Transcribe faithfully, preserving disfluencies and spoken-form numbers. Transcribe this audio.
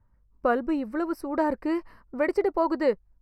Bulb இவ்வளவு சூடா இருக்கு, வெடிச்சிட போகுது.